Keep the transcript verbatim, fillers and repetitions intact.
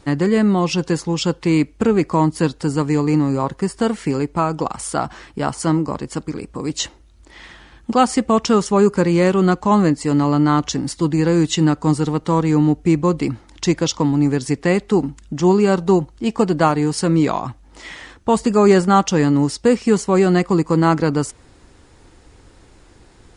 Nedelje možete slušati prvi koncert za violinu i orkestar Filipa Glasa. Ja sam Gorica Pilipović. Glas je počeo svoju karijeru na konvencionalan način, studirajući na konzervatorijumu Peabody, Čikaškom univerzitetu, Juilliardu i kod Dariusa Milhaua. Postigao je značajan uspeh i osvojio nekoliko nagrada